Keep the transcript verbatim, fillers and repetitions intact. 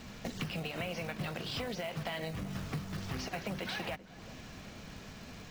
can be amazing, but if nobody hears it, then, so I think that she gets